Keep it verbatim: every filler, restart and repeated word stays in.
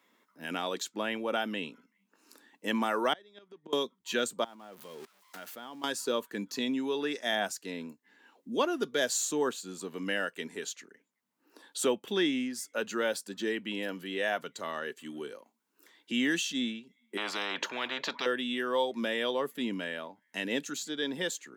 and I'll explain what I mean. In my writing of the book, Just by My Vote, I found myself continually asking, what are the best sources of American history? So please address the J B M V avatar, if you will. He or she is a twenty to thirty year old male or female and interested in history.